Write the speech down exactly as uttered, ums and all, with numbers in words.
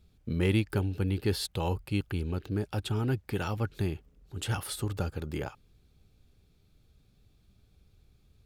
میری کمپنی کے اسٹاک کی قیمت میں اچانک گراوٹ نے مجھے افسردہ کر دیا۔